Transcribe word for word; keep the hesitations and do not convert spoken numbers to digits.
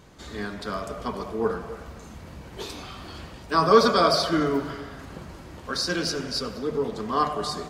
and uh, the public order. Now, those of us who are citizens of liberal democracy